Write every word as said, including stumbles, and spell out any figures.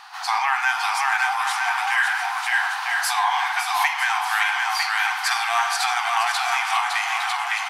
So I learned that last night. I was one deer, deer, deer. So I'm gonna cut the female thread, female thread, so that I still have a nice clean O D.